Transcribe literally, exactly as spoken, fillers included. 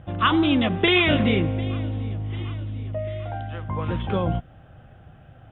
I'm in a building. Let's go.